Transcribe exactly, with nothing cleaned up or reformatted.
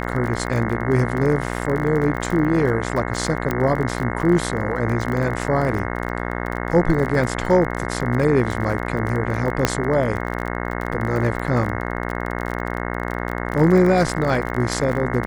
Curtis ended. We have lived for nearly two years like a second Robinson Crusoe and his man Friday, hoping against hope that some natives might come here to help us away, but none have come. Only last night we settled that